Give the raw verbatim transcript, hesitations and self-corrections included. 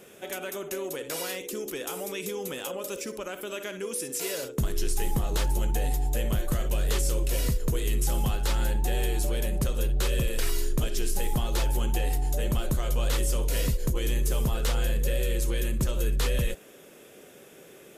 I gotta go do it, no I ain't Cupid, I'm only human. I want the truth but I feel like a nuisance, yeah. Might just take my life one day, they might cry but it's okay. Wait until my dying days, wait until the day. Might just take my life one day, they might cry but it's okay. Wait until my dying days, wait until the day.